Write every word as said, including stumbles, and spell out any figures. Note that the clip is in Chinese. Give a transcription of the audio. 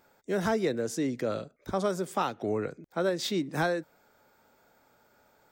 因为他演的是一个，他算是法国人，他在戏他在